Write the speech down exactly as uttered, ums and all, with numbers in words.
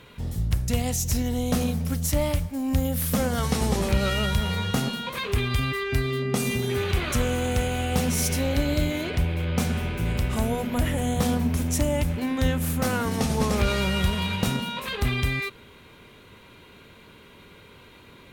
Destiny protect me from the world. Destiny hold my hand, protect me from the world.